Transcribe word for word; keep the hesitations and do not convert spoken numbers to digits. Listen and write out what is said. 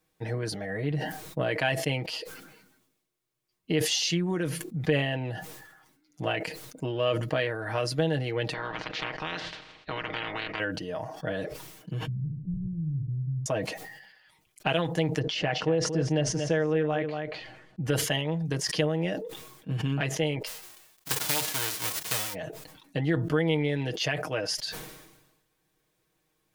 who was married. Like, I think if she would have been like loved by her husband and he went to her with a checklist, it would have been a way better deal, right? It's like, I don't think the checklist is necessarily like like the thing that's killing it. Mm-hmm. I think the culture is what's killing it. And you're bringing in the checklist